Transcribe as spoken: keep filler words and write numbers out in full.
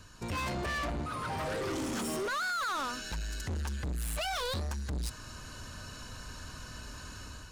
Small.